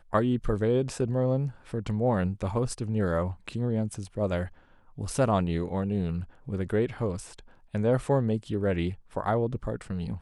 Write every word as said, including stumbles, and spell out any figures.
"Are ye purveyed?" said Merlin, "for tomorn the host of Nero, King Rience's brother, will set on you or noon with a great host, and therefore make ye ready, for I will depart from you."